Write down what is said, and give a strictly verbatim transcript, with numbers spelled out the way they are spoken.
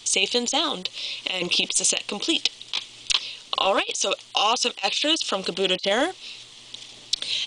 safe and sound and keeps the set complete. Alright, so awesome extras from Kabuto Terror.